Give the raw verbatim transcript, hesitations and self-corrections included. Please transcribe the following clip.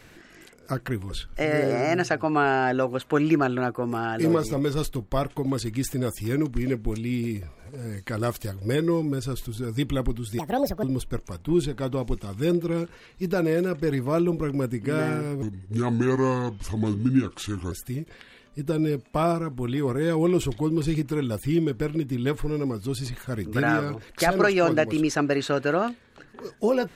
Ακριβώς. Ε, ένας ακόμα λόγος, πολύ μάλλον ακόμα λόγος. Είμαστε μέσα στο πάρκο μας εκεί στην Αθιένου που είναι πολύ ε, καλά φτιαγμένο, μέσα στους, δίπλα από τους διαδρόμους. Ο κόσμος περπατούσε κάτω από τα δέντρα. Ήταν ένα περιβάλλον πραγματικά... Ναι. Μια μέρα που θα μας μείνει αξέχαστη. Ήταν πάρα πολύ ωραία. Όλος ο κόσμος έχει τρελαθεί. Με παίρνει τηλέφωνο να μας δώσει συγχαρητήρια. Ποια προϊόντα τιμήσαν περισσότερο? Όλα